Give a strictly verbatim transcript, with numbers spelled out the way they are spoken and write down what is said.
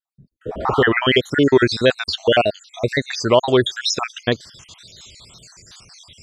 Okay, we only get three words left as well. I think we should always subject.